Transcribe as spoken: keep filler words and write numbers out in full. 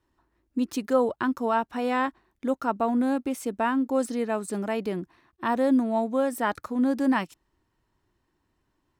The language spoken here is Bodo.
मिथिगौ आंखौ आफाया लकआपआवनो बेसेबां गज्रि रावजों रायदों आरो नआवबो जातखौनो दोनाखै.